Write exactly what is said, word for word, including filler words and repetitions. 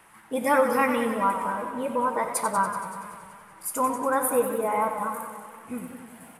इधर उधर नहीं हुआ था, ये बहुत अच्छा बात है। स्टोन पूरा सेफ भी आया था।